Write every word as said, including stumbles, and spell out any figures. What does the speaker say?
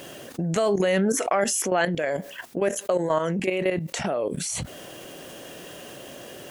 The limbs are slender with elongated toes.